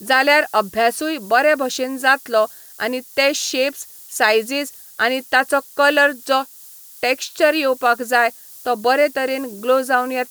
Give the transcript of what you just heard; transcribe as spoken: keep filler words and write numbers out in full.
जाल्यार अभ्यासूय बरे भशेन जातलो आनी ते शेप्स सायजीस आनी ताचो कलर जो टॅक्शचर येवपाक जाय तो बरे तरेन ग्लो जावन येतलो.